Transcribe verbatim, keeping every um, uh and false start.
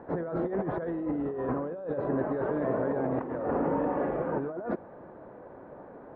Se va haciendo y ya hay eh, novedades de las investigaciones que se habían iniciado. El balance